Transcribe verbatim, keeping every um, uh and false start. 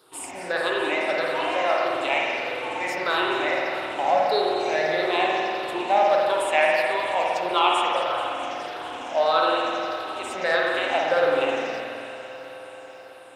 इस महल में अगर अंदर आप जाएँ इस महल में बहुत ये महल चूना पत्थर सैंडस्टोन और चुनार से बना है और इस महल के अंदर में